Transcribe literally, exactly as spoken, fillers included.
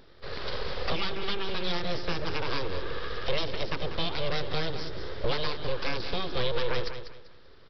Kung ano man ang nangyari sa nakaraan, ini sa isa ko po ang records, wala pong kaso, may may rights.